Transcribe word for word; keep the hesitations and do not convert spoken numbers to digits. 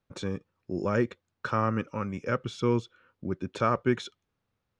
content, like, comment on the episodes with the topics